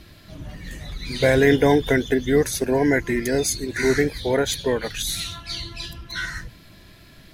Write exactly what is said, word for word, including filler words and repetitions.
Balindong contributes raw materials including forest products.